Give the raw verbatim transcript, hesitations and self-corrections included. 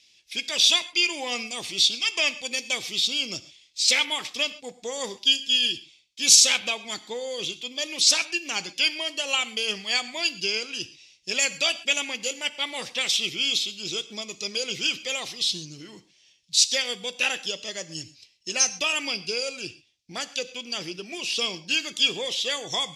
Fica só piruando na oficina, andando por dentro da oficina, se mostrando pro povo que, que, que sabe de alguma coisa e tudo, mas ele não sabe de nada. Quem manda lá mesmo é a mãe dele. Ele é doido pela mãe dele, mas para mostrar serviço e dizer que manda também, ele vive pela oficina, viu? Diz que botaram aqui a pegadinha. Ele adora a mãe dele, mais do que tudo na vida. Moção, diga que você é o Rob.